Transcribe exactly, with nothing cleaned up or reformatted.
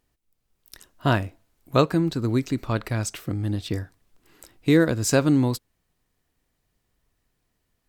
Hi, welcome to the weekly podcast from Minuteyear. Here are the seven most